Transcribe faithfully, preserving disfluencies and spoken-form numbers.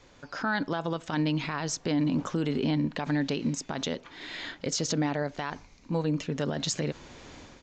Our current level of funding has been included in Governor Dayton's budget. It's just a matter of that moving through the legislative